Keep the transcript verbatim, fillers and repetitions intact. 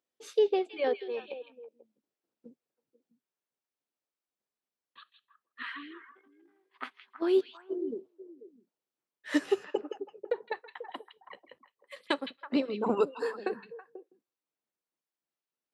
しいですよね。ああ、あ、美味しい。生クリーム飲む。